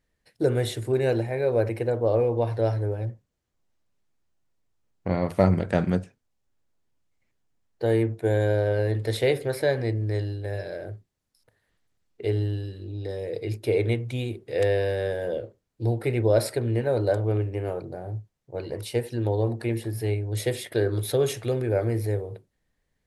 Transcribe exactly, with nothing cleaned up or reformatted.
لما يشوفوني ولا حاجة، وبعد كده بقرب واحدة واحدة معاهم. اه فاهمك عامة. طيب آه، انت شايف مثلا ان ال ال الكائنات دي آه، ممكن يبقوا اذكى مننا ولا اغبى مننا، ولا ولا انت شايف الموضوع ممكن يمشي ازاي، وشايف شكل متصور شكلهم بيبقى عامل ازاي برضه؟